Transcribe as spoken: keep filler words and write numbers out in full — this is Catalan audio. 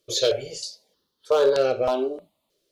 s'ha vist, fan avant